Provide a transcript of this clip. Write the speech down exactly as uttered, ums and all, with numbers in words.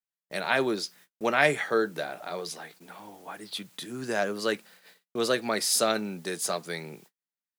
And I was, when I heard that, I was like, no, why did you do that? It was like, it was like my son did something